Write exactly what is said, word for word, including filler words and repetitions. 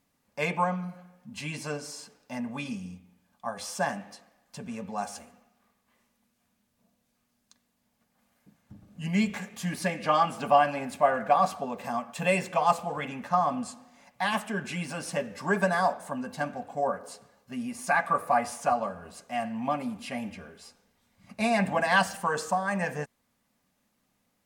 Abram, Jesus, and we are sent to be a blessing. Unique to Saint John's divinely inspired gospel account, today's gospel reading comes after Jesus had driven out from the temple courts the sacrifice sellers and money changers. And when asked for a sign of his